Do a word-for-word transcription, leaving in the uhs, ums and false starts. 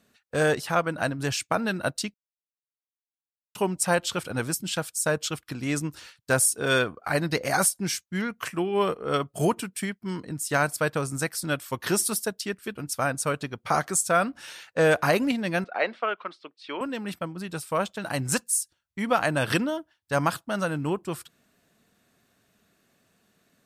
Äh, ich habe in einem sehr spannenden Artikel Zeitschrift, einer Wissenschaftszeitschrift gelesen, dass äh, eine der ersten Spülklo-Prototypen äh, ins Jahr zweitausendsechshundert vor Christus datiert wird, und zwar ins heutige Pakistan. Äh, eigentlich eine ganz einfache Konstruktion, nämlich, man muss sich das vorstellen, ein Sitz über einer Rinne, da macht man seine Notdurft